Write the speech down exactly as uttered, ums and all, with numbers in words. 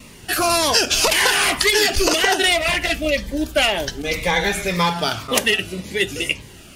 ¡Hijo! ¡Ah! ¡Chinga tu madre, Vargas, hijo de puta! Me caga este mapa. Eres un pendejo.